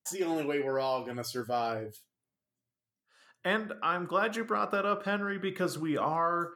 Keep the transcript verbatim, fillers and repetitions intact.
the only way we're all going to survive. And I'm glad you brought that up, Henry, because we are